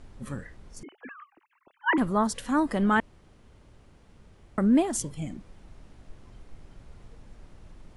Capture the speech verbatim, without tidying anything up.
over. I have lost Falcon, my... or miss of him.